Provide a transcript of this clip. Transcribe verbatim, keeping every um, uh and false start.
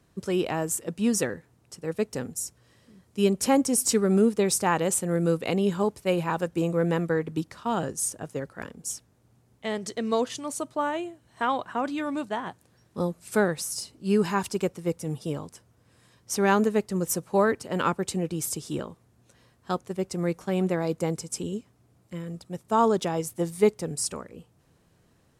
simply as abuser to their victims. The intent is to remove their status and remove any hope they have of being remembered because of their crimes. And emotional supply? How how do you remove that? Well, first, you have to get the victim healed. Surround the victim with support and opportunities to heal. Help the victim reclaim their identity and mythologize the victim story.